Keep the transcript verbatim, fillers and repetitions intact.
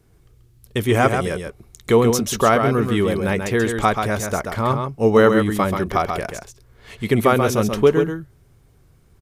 If you, if haven't, you haven't yet, go, go and subscribe and review at night terrors podcast dot com or wherever you find your podcast. You can find us on Twitter,